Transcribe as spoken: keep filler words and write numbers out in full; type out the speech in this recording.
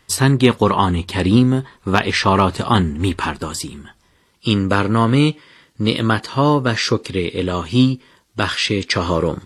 سنگ قرآن کریم و اشارات آن می پردازیم. این برنامه نعمتها و شکر الهی بخش چهارم.